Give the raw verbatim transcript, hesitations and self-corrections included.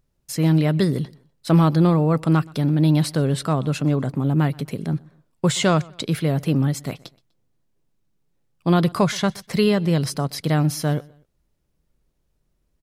senliga bil som hade några år på nacken men inga större skador som gjorde att man lade märke till den och kört i flera timmar i sträck. Hon hade korsat tre delstatsgränser